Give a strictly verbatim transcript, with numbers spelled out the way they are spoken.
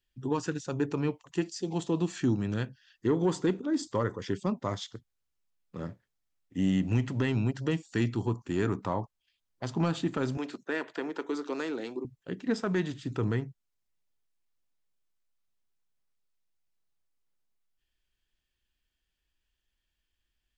Eu gostaria de saber também o porquê que você gostou do filme, né? Eu gostei pela história, que eu achei fantástica, né? E muito bem, muito bem feito o roteiro e tal. Mas como eu assisti faz muito tempo, tem muita coisa que eu nem lembro. Aí queria saber de ti também.